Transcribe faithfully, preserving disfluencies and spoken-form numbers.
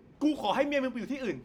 กูขอให้เมียมึงไปอยู่ที่อื่น